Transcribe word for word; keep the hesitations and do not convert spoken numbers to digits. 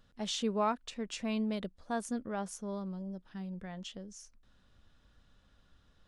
As she walked, her train made a pleasant rustle among the pine branches.